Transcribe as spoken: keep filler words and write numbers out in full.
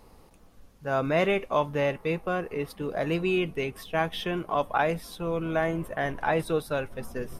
The merit of their paper is to alleviate the extraction of isolines and isosurfaces.